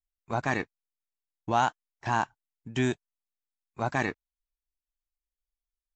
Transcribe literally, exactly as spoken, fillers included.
わかる。わ、か、る。わかる。